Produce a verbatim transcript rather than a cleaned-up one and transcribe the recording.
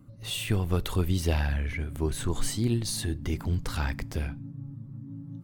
Sur votre visage, vos sourcils se décontractent.